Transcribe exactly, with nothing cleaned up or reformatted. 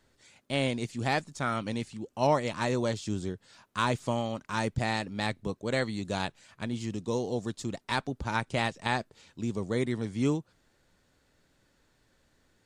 And if you have the time, and if you are an iOS user, iPhone, iPad, MacBook, whatever you got, I need you to go over to the Apple Podcast app, leave a rating review.